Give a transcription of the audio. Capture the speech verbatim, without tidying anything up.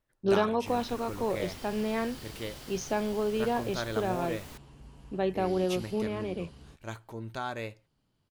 Durangoko azokako standean izango dira eskuragai, baita gure webgunean ere. Raccontare